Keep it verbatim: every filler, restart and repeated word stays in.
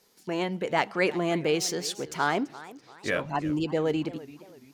land, that great land basis with time. So yeah. having yeah. the ability to be